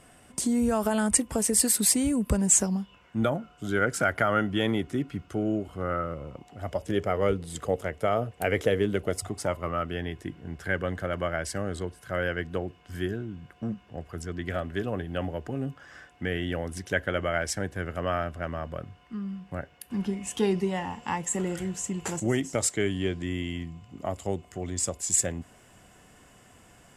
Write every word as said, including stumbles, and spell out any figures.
Qui a ralenti le processus aussi ou pas nécessairement? Non, je dirais que ça a quand même bien été. Puis pour euh, rapporter les paroles du contracteur, avec la ville de Quaticook, ça a vraiment bien été. Une très bonne collaboration. Eux autres, ils travaillent avec d'autres villes, ou on pourrait dire des grandes villes, on les nommera pas, là. Mais ils ont dit que la collaboration était vraiment, vraiment bonne. Mm. Ouais. OK. Ce qui a aidé à, à accélérer aussi le processus. Oui, parce qu'il y a des, entre autres pour les sorties sanitaires.